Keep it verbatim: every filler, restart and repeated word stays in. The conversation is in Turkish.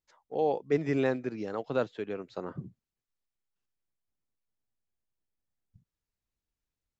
O beni dinlendir yani. O kadar söylüyorum sana.